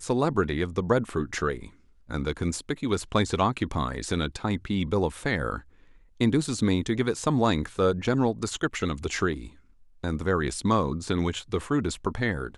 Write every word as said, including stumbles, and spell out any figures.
celebrity of the breadfruit tree, and the conspicuous place it occupies in a Taipei bill of fare induces me to give at some length a general description of the tree, and the various modes in which the fruit is prepared.